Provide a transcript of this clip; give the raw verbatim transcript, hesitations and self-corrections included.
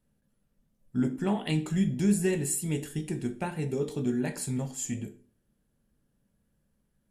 Le plan inclut deux ailes symétriques de part et d'autre de l'axe nord-sud.